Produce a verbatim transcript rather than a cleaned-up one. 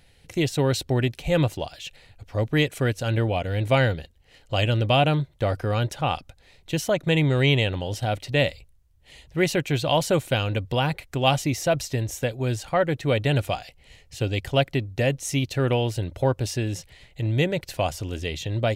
Ichthyosaur sported camouflage, appropriate for its underwater environment. Light on the bottom, darker on top, just like many marine animals have today. The researchers also found a black, glossy substance that was harder to identify, so they collected dead sea turtles and porpoises and mimicked fossilization by